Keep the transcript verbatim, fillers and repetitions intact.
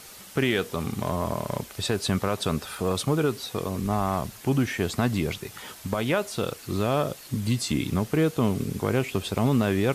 при этом пятьдесят семь процентов смотрят на будущее с надеждой, боятся за детей, но при этом говорят, что все равно, наверное,